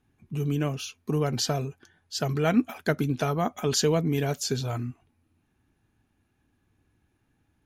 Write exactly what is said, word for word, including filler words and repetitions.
lluminós, provençal, semblant al que pintava el seu admirat Cézanne.